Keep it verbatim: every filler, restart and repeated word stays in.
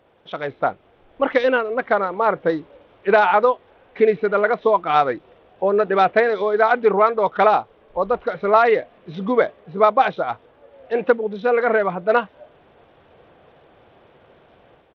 shaqaystaan marka inaan annakana maartay idaacado kiniisada laga soo qaaday oo na dhibaataynay oo idaacadii Rwanda oo kala oo dadka islaaya isguba isbaabaasha ah inta Muqdisho laga reebo haddana